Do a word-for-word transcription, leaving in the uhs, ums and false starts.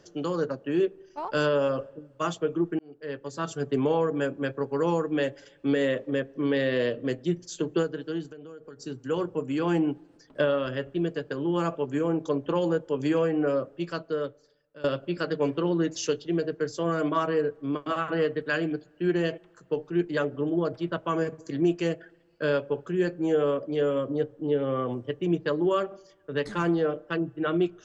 ndodhet aty, oh. bashkë me grupin e posaçëm hetimor, me, me prokuror, me, me, me, me, me gjithë strukturat drejtorisë vendore të policisë Vlorë, po vijojnë uh, hetimet e thelluara, po vijojnë kontrollet, po vijojnë uh, pikat, uh, pikat e kontrollit, shoqërimet e personave, marrje, marrje deklarimet të tyre, po kry, janë grumuar gjitha pamjet filmike, po kryet një, një, një, një hetim i thelluar dhe ka një, ka një dinamik